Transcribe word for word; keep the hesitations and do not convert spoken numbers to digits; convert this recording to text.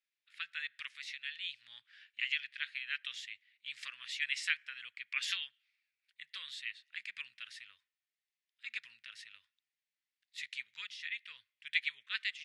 falta de profesionalismo, y ayer le traje datos, eh, información exacta de lo que pasó. Entonces, hay que preguntárselo. Hay que preguntárselo. ¿Se equivocó, Chicharito? ¿Tú te equivocaste, Chicharito?